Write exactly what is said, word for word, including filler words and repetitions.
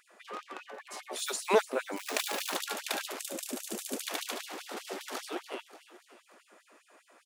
Все остальное правильно.